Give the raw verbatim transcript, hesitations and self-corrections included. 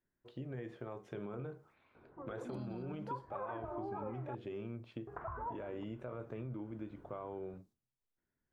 aqui, né, esse final de semana, mas são muitos palcos, muita gente, e aí tava até em dúvida de qual